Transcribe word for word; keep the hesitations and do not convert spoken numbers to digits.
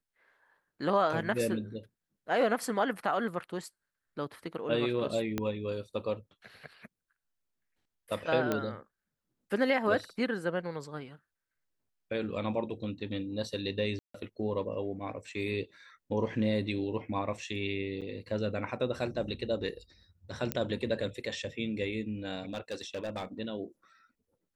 اللي هو طب نفس ال... جامد ده. ايوه نفس المؤلف بتاع اوليفر تويست، لو تفتكر اوليفر ايوه تويست. ايوه ايوه أيوة، افتكرت. طب ف حلو ده. فانا ليا هوايات بس كتير زمان وانا صغير. حلو، انا برضو كنت من الناس اللي دايزه في الكوره بقى وما اعرفش ايه، واروح نادي واروح ما اعرفش إيه كذا. ده انا حتى دخلت قبل كده ب... دخلت قبل كده كان في كشافين جايين آه، مركز الشباب عندنا،